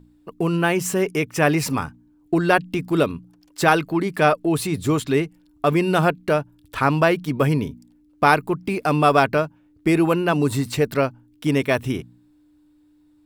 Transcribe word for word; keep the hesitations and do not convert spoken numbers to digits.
उन्नाइस सय एकचालिसमा उल्लाट्टिकुलम, चालकुडीका ओसी जोसले अविन्हट्ट थाम्बाईकी बहिनी पारकुट्टी अम्माबाट पेरुवन्नामुझी क्षेत्र किनेका थिए।